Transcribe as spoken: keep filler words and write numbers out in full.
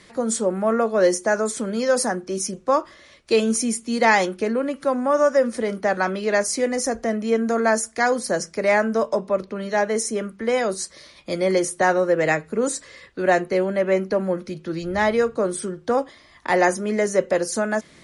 con su homólogo de Estados Unidos, anticipó que insistirá en que el único modo de enfrentar la migración es atendiendo las causas, creando oportunidades y empleos. En el estado de Veracruz, durante un evento multitudinario, consultó a las miles de personas